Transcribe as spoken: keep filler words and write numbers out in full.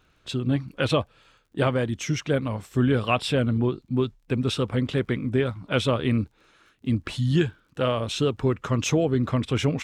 tiden, ikke? Altså, jeg har været i Tyskland og følge retssagerne mod, mod dem, der sidder på anklagebænken der. Altså en, en pige, der sidder på et kontor ved en koncentrations